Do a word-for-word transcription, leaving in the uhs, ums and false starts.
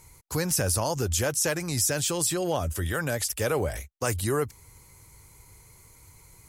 Quince has all the jet-setting essentials you'll want for your next getaway, like Europe.